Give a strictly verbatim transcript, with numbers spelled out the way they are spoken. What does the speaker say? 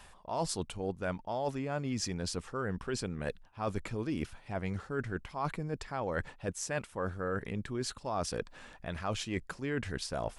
also told them all the uneasiness of her imprisonment, how the Caliph, having heard her talk in the tower, had sent for her into his closet, and how she had cleared herself,